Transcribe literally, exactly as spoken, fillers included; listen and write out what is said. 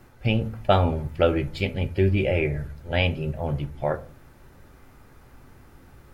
Pink foam floated gently through the air, landing on the park.